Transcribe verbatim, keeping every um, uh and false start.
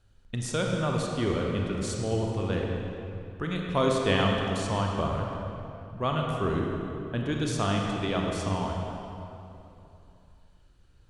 Insert another skewer into the small of the leg. Bring it close down to the side bone, run it through, and do the same to the other side.